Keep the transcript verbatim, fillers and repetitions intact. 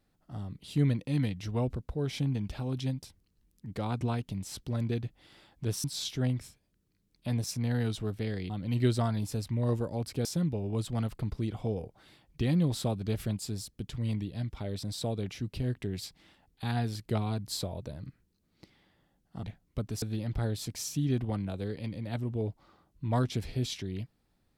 um, human image, well-proportioned, intelligent, godlike, and splendid. The strength and the scenarios were varied. Um, and he goes on and he says, moreover, altogether the symbol was one of complete whole. Daniel saw the differences between the empires and saw their true characters as God saw them. Um, but this, the empires succeeded one another in inevitable march of history.